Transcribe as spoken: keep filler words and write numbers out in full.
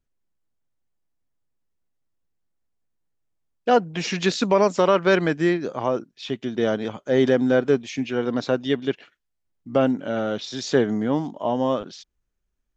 Ya düşüncesi bana zarar vermediği ha- şekilde, yani eylemlerde, düşüncelerde mesela diyebilir ben e, sizi sevmiyorum ama